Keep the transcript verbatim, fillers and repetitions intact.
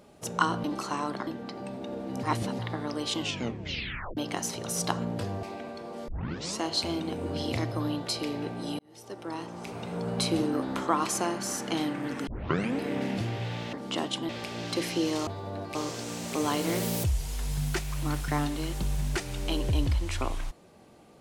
Up in cloud, I felt her relationship make us feel stuck. Session, we are going to use the breath to process and release judgment, to feel lighter, more grounded, and in control.